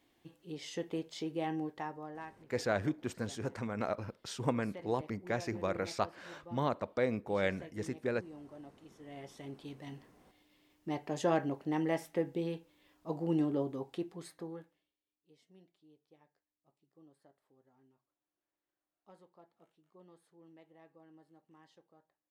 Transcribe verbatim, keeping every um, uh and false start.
és sötétség elmúltával látni. Kesää hyttysten syötämänä Suomen Lapin käsivarressa maata penkoen ja sitten vielä Izrael szentjében, mert a zsarnok nem lesz többé, a gúnyolódó kipusztul, és mind kiírtják, akik gonoszat forralnak. Azokat, akik gonoszul megrágalmaznak másokat,